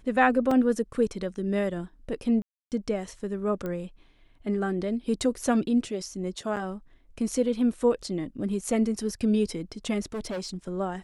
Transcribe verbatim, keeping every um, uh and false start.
The vagabond was acquitted of the murder, but condemned to death for the robbery, and London, who took some interest in the trial, considered him fortunate when his sentence was commuted to transportation for life.